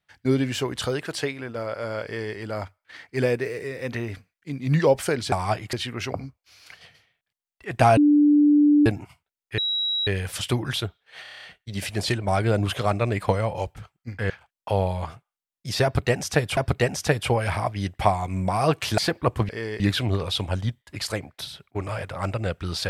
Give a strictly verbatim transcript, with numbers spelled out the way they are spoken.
noget af det, vi så i tredje kvartal, eller, øh, eller, eller er det, er det en, en ny opfattelse af situationen? Der er den øh, forståelse i de finansielle markeder, at nu skal renterne ikke højere op. Mm. Øh, og især på dansk territorie, på dansk territorie har vi et par meget klare eksempler på virksomheder, som har lidt ekstremt under, at renterne er blevet sat